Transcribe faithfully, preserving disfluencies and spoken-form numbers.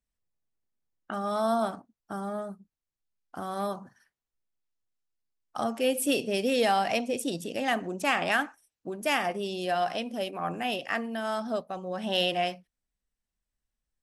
ờ ờ ờ Ok chị, thế thì ờ, em sẽ chỉ chị cách làm bún chả nhá. Bún chả thì ờ, em thấy món này ăn ờ, hợp vào mùa hè này.